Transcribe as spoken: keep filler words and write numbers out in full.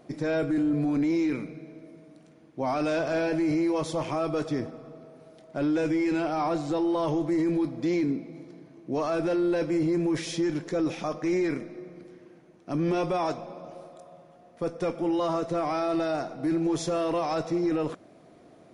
الكتاب المنير وعلى آله وصحابته الذين أعز الله بهم الدين وأذل بهم الشرك الحقير. أما بعد، فاتقوا الله تعالى بالمسارعة إلى الخير